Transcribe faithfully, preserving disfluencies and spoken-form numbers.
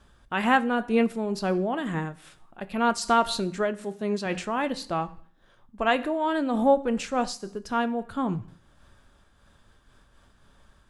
I have not the influence I want to have. I cannot stop some dreadful things I try to stop, but I go on in the hope and trust that the time will come.